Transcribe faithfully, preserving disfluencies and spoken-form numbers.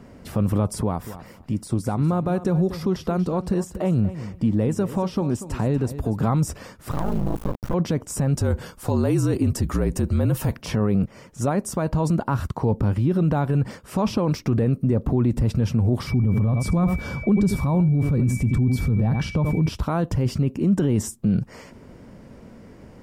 von Wrocław. Die Zusammenarbeit der Hochschulstandorte ist eng. Die Laserforschung ist Teil des Programms Fraunhofer Project Center for Laser Integrated Manufacturing. Seit zweitausendacht kooperieren darin Forscher und Studenten der Polytechnischen Hochschule Wrocław und des Fraunhofer Instituts für Werkstoff- und Strahltechnik in Dresden.